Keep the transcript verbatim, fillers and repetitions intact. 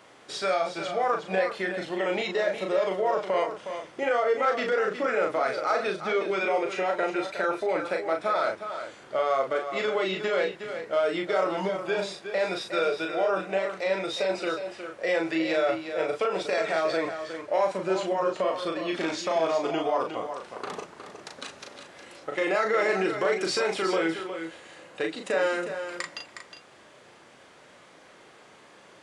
This, uh, this water neck here, because we're going to need that for the other water pump. You know, it might be better to put it in a vise. I just do it with it on the truck. I'm just careful and take my time. Uh, but either way you do it, uh, you've got to remove this and the, the, the water neck and the sensor and the uh, and the thermostat housing off of this water pump so that you can install it on the new water pump. Okay, now go ahead and just break the sensor loose. Take your time.